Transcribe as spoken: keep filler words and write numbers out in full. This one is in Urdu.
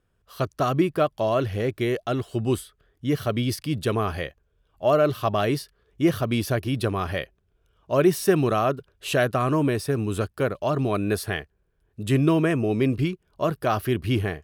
خطابی کا قول ہے کہ الخبث یہ خبیث کی جمع ہے اور الخبائث یہ خبیثہ کی جمع ہے اور اس سے مراد شیطانوں میں سے مذکر اور مؤنث ہیں، جنوں میں مومن بھی اور کافر بھی ہیں۔